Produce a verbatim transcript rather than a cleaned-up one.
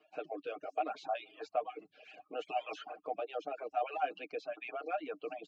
el volteo de campanas. Ahí estaban nuestros compañeros Ángel Zabala, Enrique Saez Ibarra y Antonio